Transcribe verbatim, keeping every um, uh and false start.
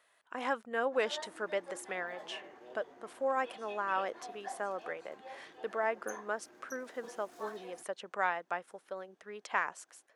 I have no wish to forbid this marriage, but before I can allow it to be celebrated, the bridegroom must prove himself worthy of such a bride by fulfilling three tasks